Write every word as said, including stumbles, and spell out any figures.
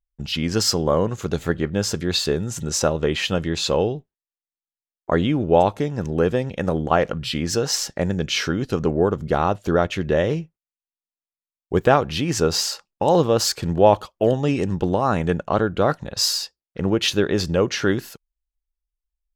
Jesus alone for the forgiveness of your sins and the salvation of your soul? Are you walking and living in the light of Jesus and in the truth of the Word of God throughout your day? Without Jesus, all of us can walk only in blind and utter darkness, in which there is no truth